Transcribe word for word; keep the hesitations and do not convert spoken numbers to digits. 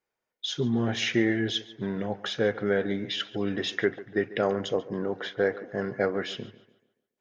Summa shares Nooksack Valley School District with the towns of Nooksack and Everson.